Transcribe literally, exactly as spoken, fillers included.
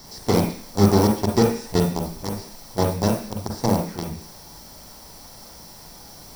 skate over which a death head was placed, was that of the cemetery.